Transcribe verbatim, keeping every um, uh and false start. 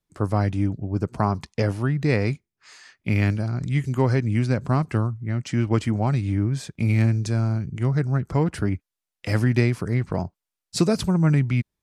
provide you with a prompt every day. And uh, you can go ahead and use that prompt, or, you know, choose what you want to use and uh, go ahead and write poetry every day for April. So that's what I'm going to be